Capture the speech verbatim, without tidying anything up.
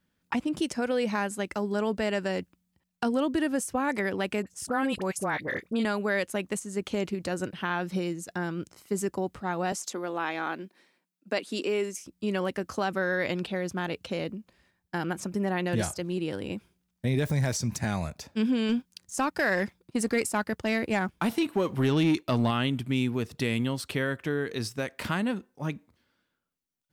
I think he totally has like a little bit of a a little bit of a swagger, like a scrawny boy swagger, you know, where it's like this is a kid who doesn't have his um, physical prowess to rely on, but he is, you know, like a clever and charismatic kid. Um, that's something that I noticed yeah. immediately. And he definitely has some talent. Mm-hmm. Soccer. He's a great soccer player. Yeah. I think what really aligned me with Daniel's character is that kind of like